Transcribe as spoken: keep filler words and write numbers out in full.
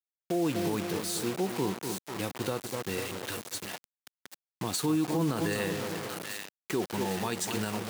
行為においてはすごく役立っていたんですね。まあそういうこんなで今日この毎月なのか